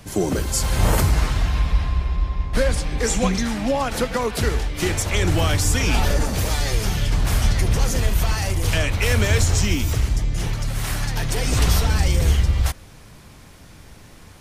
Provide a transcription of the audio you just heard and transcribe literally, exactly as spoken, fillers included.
Performance. This is what you want to go to. It's N Y C at M S G.